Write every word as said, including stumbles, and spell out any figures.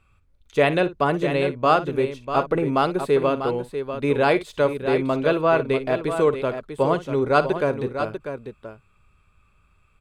Channel ਪੰਜ ਨੇ ਬਾਅਦ ਵਿੱਚ ਆਪਣੀ ਮੰਗ ਸੇਵਾ ਤੋਂ ਦਿ ਰਾਈਟ ਸਟੱਫ ਦੇ ਮੰਗਲਵਾਰ ਦੇ ਐਪੀਸੋਡ ਤੱਕ ਪਹੁੰਚ ਨੂੰ ਰੱਦ ਕਰ ਦਿੱਤਾ।